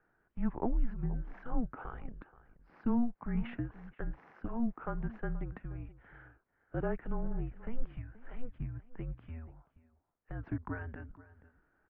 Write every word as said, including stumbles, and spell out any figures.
You've always been so kind, so gracious, and so condescending to me, that I can only thank you, thank you, thank you, answered Brandon.